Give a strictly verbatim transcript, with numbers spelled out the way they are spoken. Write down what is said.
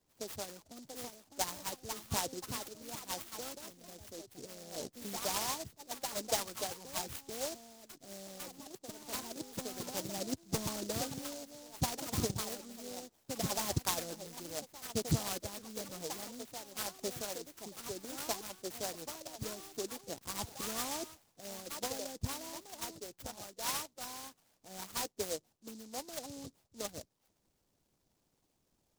ستاره خوند در حد تعدادی هشتاد دیگر اون دوازده رو هشتاد یعنی بالای صد و چهل روی نود قرار میگیره که چهارده روی نه، یعنی هم فشار سیستولیک و هم فشار دیاستولیک افراد بالاتر از حد چهارده و حد مینیمم اون نه.